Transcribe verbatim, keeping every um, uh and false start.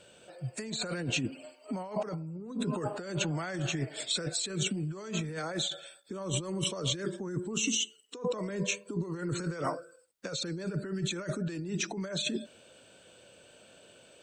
em Sarandi. Uma obra muito importante, mais de setecentos milhões de reais, que nós vamos fazer com recursos totalmente do governo federal. Essa emenda permitirá que o DENIT comece